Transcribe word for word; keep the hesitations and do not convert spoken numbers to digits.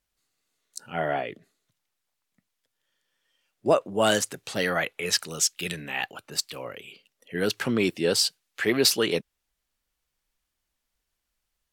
All right. What was the playwright Aeschylus getting at with this story? Here is Prometheus, previously in